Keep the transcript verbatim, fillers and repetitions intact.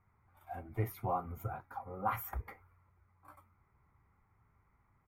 And this one's a classic.